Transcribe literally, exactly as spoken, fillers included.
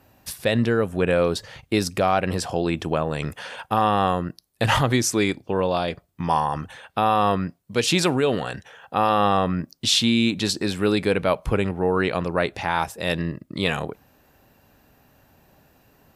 fender of widows is God and his holy dwelling. Um, and obviously Lorelai, mom. Um, but she's a real one. Um, she just is really good about putting Rory on the right path. And, you know,